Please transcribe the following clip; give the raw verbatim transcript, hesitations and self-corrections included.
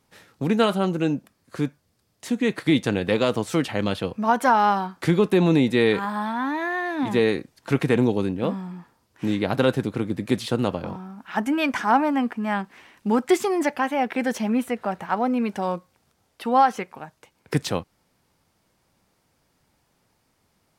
우리나라 사람들은 그 특유의 그게 있잖아요. 내가 더 술 잘 마셔. 맞아. 그것 때문에 이제 아~ 이제 그렇게 되는 거거든요. 어. 근데 이게 아들한테도 그렇게 느껴지셨나 봐요. 어. 아드님 다음에는 그냥 못 드시는 척 하세요. 그게 더 재밌을 것 같아. 아버님이 더 좋아하실 것 같아. 그쵸.